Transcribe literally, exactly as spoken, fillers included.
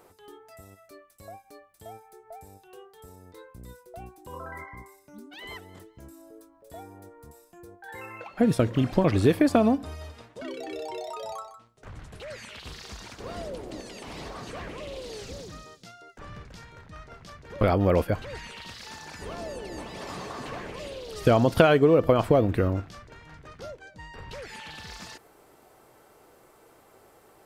Ah, les cinq mille points, je les ai fait ça, non? Regarde, on va le refaire. C'était vraiment très rigolo la première fois, donc... Euh...